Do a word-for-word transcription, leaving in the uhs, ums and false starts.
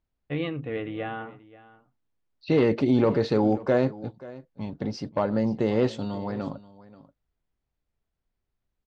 Está bien, debería. Sí, es que- y lo que se busca es, es, eh, principalmente eso, ¿no? Bueno,